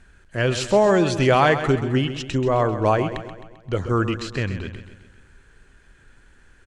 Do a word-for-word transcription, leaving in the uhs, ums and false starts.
As far as the eye could reach to our right, the herd extended.